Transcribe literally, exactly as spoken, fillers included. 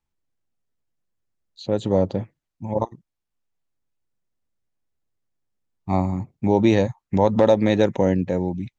सच बात है। और हाँ हाँ, वो भी है। बहुत बड़ा मेजर पॉइंट है वो भी।